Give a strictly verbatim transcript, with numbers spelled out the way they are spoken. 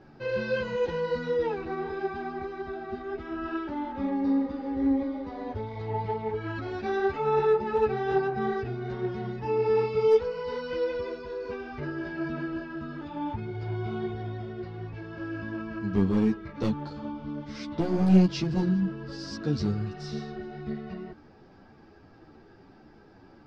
Бывает так, что нечего сказать.